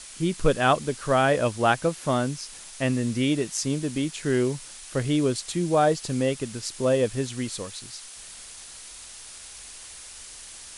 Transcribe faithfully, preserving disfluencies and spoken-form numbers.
He put out the cry of lack of funds, and indeed it seemed to be true, for he was too wise to make a display of his resources.